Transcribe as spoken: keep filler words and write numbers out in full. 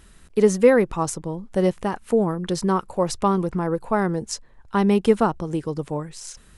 It is very possible that if that form does not correspond with my requirements, I may give up a legal divorce.